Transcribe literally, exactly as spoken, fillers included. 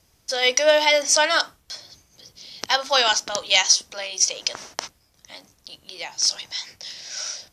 So go ahead and sign up. And before you ask about, yes, Blade's taken. And yeah, sorry man.